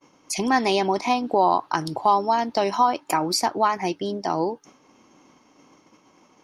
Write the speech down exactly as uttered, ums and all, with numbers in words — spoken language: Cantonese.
請問你有無聽過銀礦灣對開九室灣喺邊度